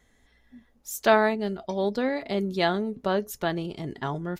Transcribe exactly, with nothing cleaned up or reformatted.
Starring an older and young Bugs Bunny and Elmer